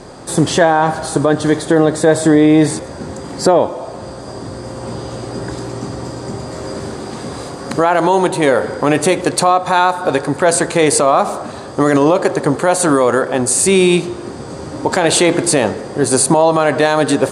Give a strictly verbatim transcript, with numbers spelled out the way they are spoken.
some shafts, a bunch of external accessories. So, we're at a moment here. I'm going to take the top half of the compressor case off, and we're going to look at the compressor rotor and see what kind of shape it's in. There's a small amount of damage at the